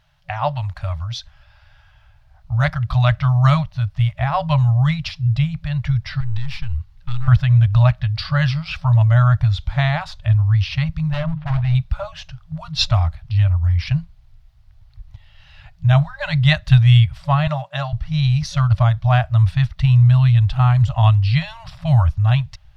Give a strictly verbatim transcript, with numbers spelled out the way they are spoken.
album covers. Record Collector wrote that the album reached deep into tradition, unearthing neglected treasures from America's past and reshaping them for the post-Woodstock generation. Now we're going to get to the final L P, certified platinum fifteen million times, on June fourth, nineteen